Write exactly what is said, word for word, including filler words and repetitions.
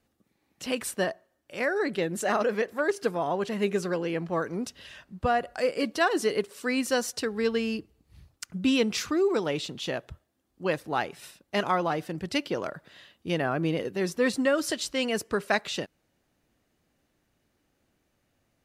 takes the arrogance out of it, first of all, which I think is really important. But it does. It, it frees us to really be in true relationship with life and our life in particular. You know, I mean, it, there's there's no such thing as perfection.